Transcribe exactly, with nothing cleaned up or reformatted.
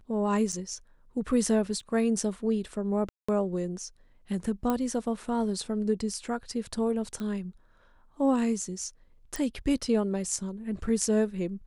O Isis, who preservest grains of wheat from rubber whirlwinds, and the bodies of our fathers from the destructive toil of time, O Isis, take pity on my son, and preserve him,